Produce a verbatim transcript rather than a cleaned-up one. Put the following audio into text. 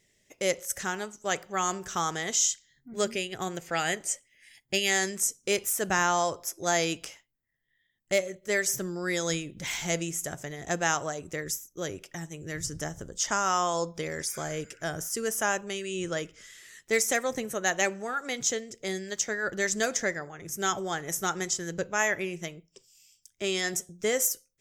It's kind of like rom-com-ish mm-hmm. looking on the front. And it's about like, it, there's some really heavy stuff in it about like, there's like, I think there's the death of a child. There's like a suicide maybe. Like there's several things like that that weren't mentioned in the trigger. There's no trigger warnings, not one. It's not mentioned in the book buy or anything. And this